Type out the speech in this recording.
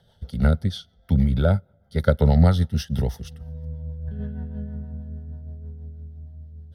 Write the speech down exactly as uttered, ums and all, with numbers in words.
κοινά της, του μιλά και κατονομάζει τους συντρόφους του.